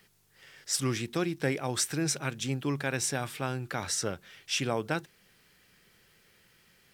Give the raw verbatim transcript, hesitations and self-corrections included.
Slujitorii tăi au strâns argintul care se afla în casă și l-au dat